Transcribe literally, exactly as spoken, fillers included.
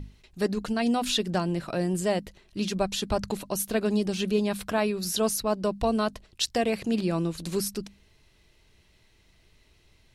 Według najnowszych danych O N Z liczba przypadków ostrego niedożywienia w kraju wzrosła do ponad czterech milionów dwustu tysięcy.